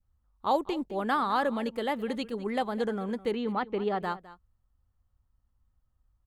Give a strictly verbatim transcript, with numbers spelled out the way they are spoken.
Outing போனா ஆறு மணிக்கெல்லாம் விடுதிக்கு உள்ள வந்துடணும்னு தெரியுமா தெரியாதா?